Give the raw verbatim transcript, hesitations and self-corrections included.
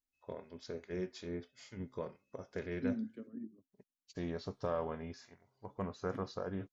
con dulce de leche, con pastelera. Mm, qué rico. Sí, eso estaba buenísimo. ¿Vos conocés Rosario?